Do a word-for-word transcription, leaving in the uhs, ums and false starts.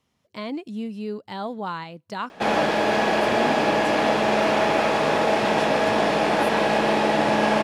N U U L Y dot com.